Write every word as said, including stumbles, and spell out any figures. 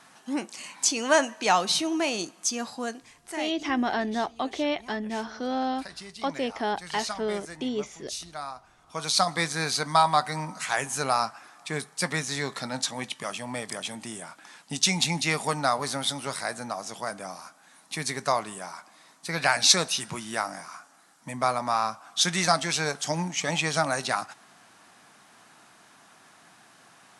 请问表兄妹结婚非他们 and OK and 和 OK F 第一次，或者上辈子是妈妈跟孩子啦，就这辈子就可能成为表兄妹、表兄弟啊。你近亲结婚呐、啊，为什么生出孩子脑子坏掉啊？就这个道理啊，这个染色体不一样呀，明白了吗？实际上就是从玄学上来讲。